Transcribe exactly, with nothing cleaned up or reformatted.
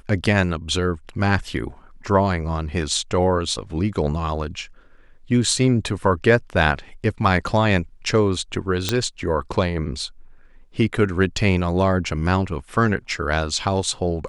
again, observed Matthew, drawing on his stores of legal knowledge, "you seem to forget that, if my client chose to resist your claims, he could retain a large amount of furniture as household